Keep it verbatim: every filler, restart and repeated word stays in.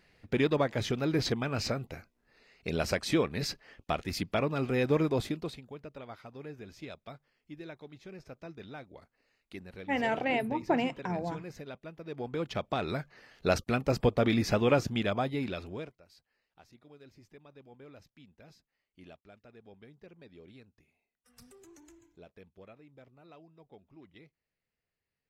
periodo vacacional de Semana Santa. En las acciones participaron alrededor de doscientos cincuenta trabajadores del CIAPA y de la Comisión Estatal del Agua, quienes realizaron intervenciones en la planta de bombeo Chapala, las plantas potabilizadoras Miravalle y Las Huertas, así como en el sistema de bombeo Las Pintas y la planta de bombeo Intermedio Oriente. La temporada invernal aún no concluye,